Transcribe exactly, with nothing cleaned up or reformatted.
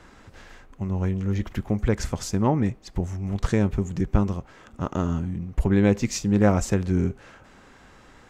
on aurait une logique plus complexe forcément, mais c'est pour vous montrer un peu, vous dépeindre un, un, une problématique similaire à celle de,